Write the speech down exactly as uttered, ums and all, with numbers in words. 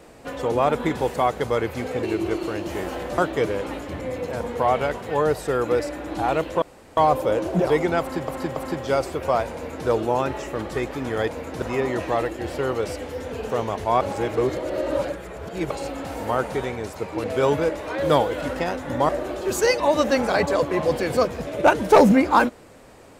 So a lot of people talk about if you can do differentiation. Market it, a product or a service at a pro profit yeah. big enough to, to, to justify the launch from taking your idea, your product, your service from a hot booth. Marketing is the point. Build it. No, if you can't market. You're saying all the things I tell people too. So that tells me I'm